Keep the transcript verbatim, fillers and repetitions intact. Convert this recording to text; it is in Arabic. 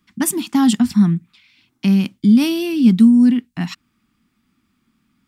بس محتاج أفهم إيه ليه يدور